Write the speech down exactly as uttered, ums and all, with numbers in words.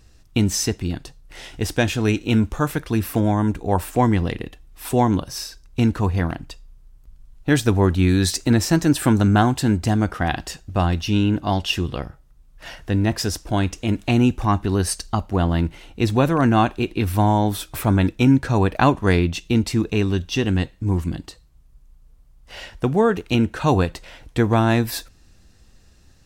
incipient, especially imperfectly formed or formulated, formless, incoherent. Here's the word used in a sentence from The Mountain Democrat by Jean Altshuler. The nexus point in any populist upwelling is whether or not it evolves from an inchoate outrage into a legitimate movement. The word inchoate derives